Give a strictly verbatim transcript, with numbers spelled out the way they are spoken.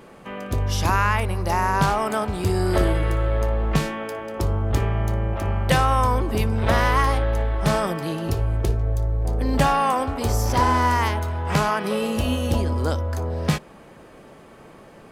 shining down on you. Don't be mad, honey. Don't be sad, honey. Look.